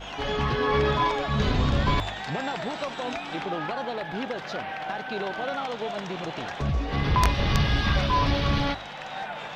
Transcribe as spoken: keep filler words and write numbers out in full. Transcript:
మొన్న భూకంపం, ఇప్పుడు వరదల భీభత్సం. టర్కీలో పద్నాలుగు మంది మృతి.